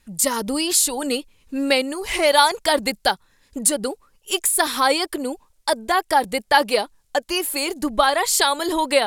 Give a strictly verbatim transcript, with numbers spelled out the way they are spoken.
ਜਾਦੂਈ ਸ਼ੋਅ ਨੇ ਮੈਨੂੰ ਹੈਰਾਨ ਕਰ ਦਿੱਤਾ ਜਦੋਂ ਇੱਕ ਸਹਾਇਕ ਨੂੰ ਅੱਧਾ ਕਰ ਦਿੱਤਾ ਗਿਆ ਅਤੇ ਫਿਰ ਦੁਬਾਰਾ ਸ਼ਾਮਲ ਹੋ ਗਿਆ।